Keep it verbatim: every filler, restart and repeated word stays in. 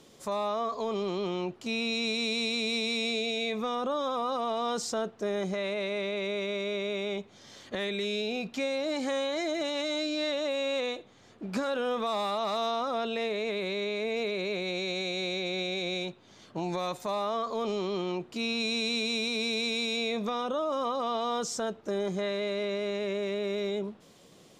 फ़ा की वरासत है, अली के हैं ये घर वाले, वफ़ा उनकी वरासत है।